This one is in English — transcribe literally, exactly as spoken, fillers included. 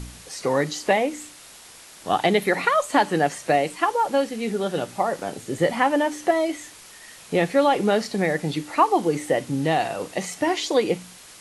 storage space? Well, and if your house has enough space, how about those of you who live in apartments? Does it have enough space? You know, if you're like most Americans, you probably said no, especially if